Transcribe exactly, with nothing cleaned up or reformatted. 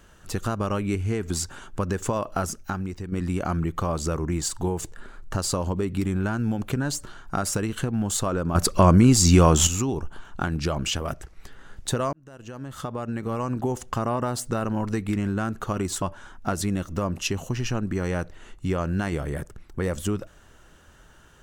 منطقه برای حفظ و دفاع از امنیت ملی آمریکا ضروری است. گفت تصاحب گرینلند ممکن است از طریق مسالمت آمیز یا زور انجام شود. ترامپ در جمع خبرنگاران گفت قرار است در مورد گرینلند کاری سا از این اقدام چه خوششان بیاید یا نیاید و افزود